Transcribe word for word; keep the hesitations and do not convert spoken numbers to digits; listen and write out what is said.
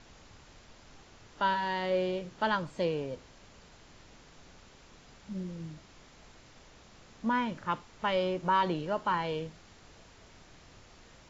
ไปฝรั่งเศสอืมไม่ครับไปบาหลีก็ไป